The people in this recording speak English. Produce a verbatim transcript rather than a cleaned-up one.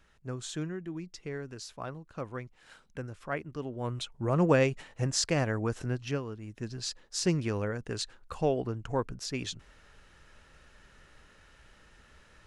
No sooner do we tear this final covering than the frightened little ones run away and scatter with an agility that is singular at this cold and torpid season.